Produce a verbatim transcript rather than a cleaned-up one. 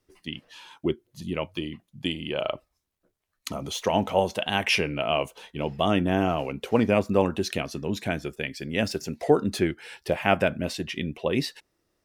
the with you know the the uh, uh, the strong calls to action of you know buy now and twenty thousand dollar discounts and those kinds of things. And yes, it's important to to have that message in place.